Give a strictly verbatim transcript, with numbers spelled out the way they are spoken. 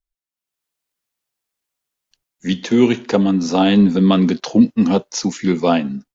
Wie töricht kann man sein, wenn man getrunken hat zu viel Wein.